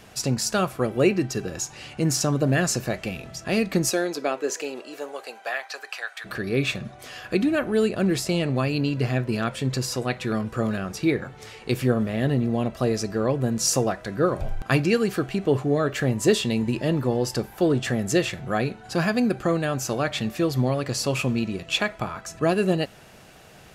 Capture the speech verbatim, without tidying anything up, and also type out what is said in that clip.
stuff related to this in some of the Mass Effect games. I had concerns about this game even looking back to the character creation. I do not really understand why you need to have the option to select your own pronouns here. If you're a man and you want to play as a girl, then select a girl. Ideally, for people who are transitioning, the end goal is to fully transition, right? So having the pronoun selection feels more like a social media checkbox rather than it